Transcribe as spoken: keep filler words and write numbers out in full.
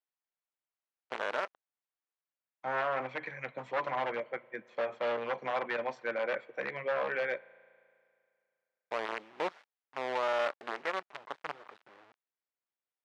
في العراق؟ آه أنا فاكر إحنا كان في وطن عربي أعتقد، ف فالوطن العربي يا مصر يا العراق، فتقريبًا بقى هاقول العراق. طيب بُص، هو الإجابة بتنقسم لقسمين.